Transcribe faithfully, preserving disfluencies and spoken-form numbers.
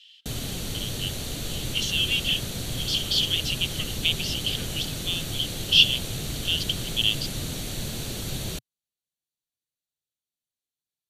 It's early again. It was frustrating in front of B B C cameras the world was watching the first twenty minutes.